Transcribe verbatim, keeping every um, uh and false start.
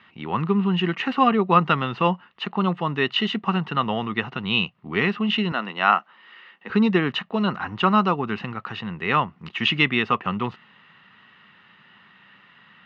이 원금 손실을 최소화하려고 한다면서 채권형 펀드에 칠십 퍼센트나 넣어놓게 하더니 왜 손실이 나느냐? 흔히들 채권은 안전하다고들 생각하시는데요. 주식에 비해서 변동